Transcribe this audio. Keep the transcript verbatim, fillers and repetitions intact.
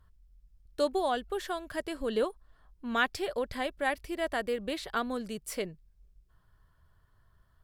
তবু অল্প সংখ্যাতে হলেও মাঠে ওঠায় প্রার্থীরা তাদের বেশ আমল দিচ্ছেন